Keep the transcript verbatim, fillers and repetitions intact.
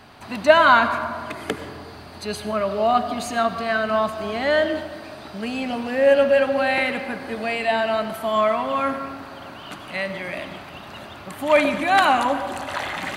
The dock, just want to walk yourself down off the end, lean a little bit away to put the weight out on the far oar, and you're in. Before you go,